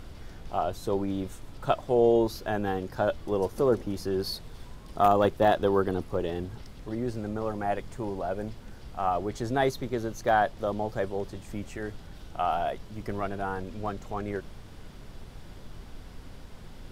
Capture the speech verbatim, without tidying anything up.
Uh, so we've cut holes and then cut little filler pieces uh, like that that we're going to put in. We're using the Miller-Matic two eleven, uh, which is nice because it's got the multi-voltage feature. Uh, you can run it on one twenty or